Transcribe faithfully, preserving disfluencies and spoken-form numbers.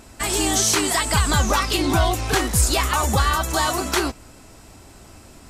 I heel shoes, I got my rock and roll boots. Yeah, our wildflower group.